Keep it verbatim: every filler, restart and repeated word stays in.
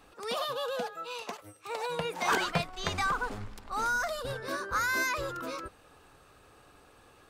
¡Está divertido! ¡Uy! ¡Ay!